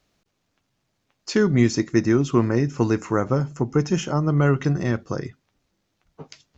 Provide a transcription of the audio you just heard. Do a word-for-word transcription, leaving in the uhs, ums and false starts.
Two music videos were made for "Live Forever" for British and American airplay.